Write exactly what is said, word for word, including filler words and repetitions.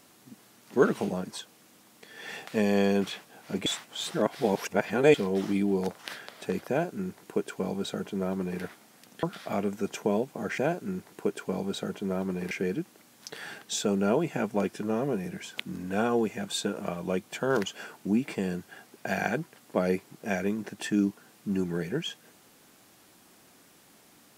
vertical lines. And again, so we will take that and put twelve as our denominator. Out of the twelve, our shat, and put twelve as our denominator shaded. So now we have like denominators. Now we have uh, like terms. We can add by adding the two numerators.